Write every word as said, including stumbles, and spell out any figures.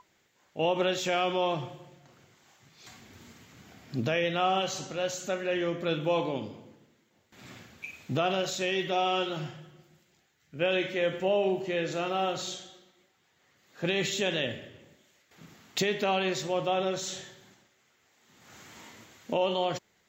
obraćamo, da i nas predstavljaju pred Bogom. Danas je i dan velike pouke za nas, hrišćane. Čitali smo danas ono